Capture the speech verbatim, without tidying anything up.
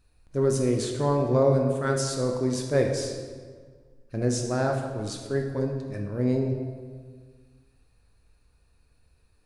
There was a strong glow in Francis Oakley's face, and his laugh was frequent and ringing.